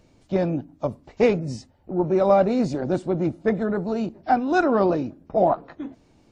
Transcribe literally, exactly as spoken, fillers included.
skin of pigs, it would be a lot easier. This would be figuratively and literally pork.